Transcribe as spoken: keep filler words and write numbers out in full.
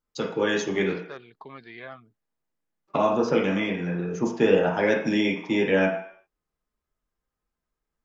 مسلسل كويس وكده. مسلسل كوميدي جامد. اه مسلسل جميل، شفت حاجات ليه كتير يعني.